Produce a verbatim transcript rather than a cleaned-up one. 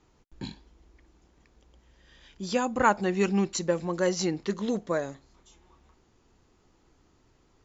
я обратно вернуть тебя в магазин ты глупая